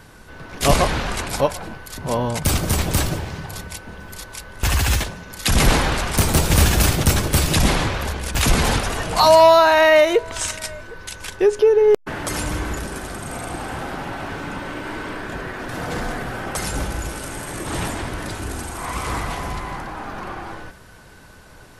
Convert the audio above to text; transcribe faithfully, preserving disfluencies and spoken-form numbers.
어? 어? 어? 어? Oh, just kidding.